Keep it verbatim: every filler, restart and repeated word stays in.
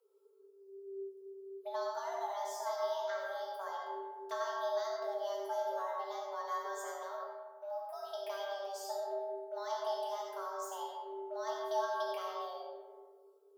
লগৰ ল'ৰা-ছোৱালীয়ে আহিয়ে কয়, তই ইমান ধুনীয়াকৈ ঘৰবিলাক বনাব জান, মোকো শিকাই দিবিচোন। মই তেতিয়া কওঁ যে, মই কিয় শিকাই দিম?